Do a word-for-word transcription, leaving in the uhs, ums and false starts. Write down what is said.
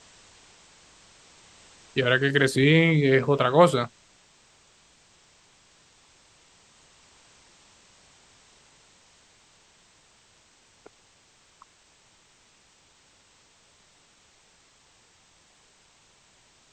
Y ahora que crecí es otra cosa.